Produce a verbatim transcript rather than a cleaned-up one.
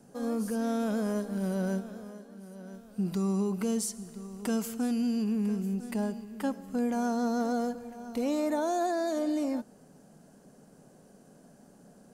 दो गज कफन का कपड़ा तेरा